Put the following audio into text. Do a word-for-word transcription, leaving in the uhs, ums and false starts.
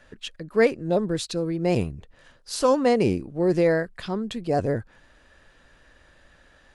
a great number still remained. So many were there come together